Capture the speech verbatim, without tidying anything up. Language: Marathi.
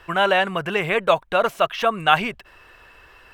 रुग्णालयांमधले हे डॉक्टर सक्षम नाहीत.